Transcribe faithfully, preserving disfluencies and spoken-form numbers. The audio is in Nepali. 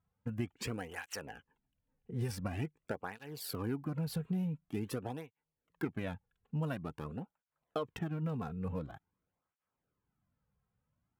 हार्दिक क्षमा याचना। यसबाहेक तपाईलाई सहयोग गर्न सक्ने केही छ भने कृपया मलाई बताउन। अप्ठ्यारो नमान्नुहोला।